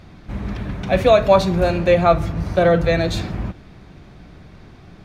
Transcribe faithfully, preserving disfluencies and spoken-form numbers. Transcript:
I feel like Washington, they have better advantage.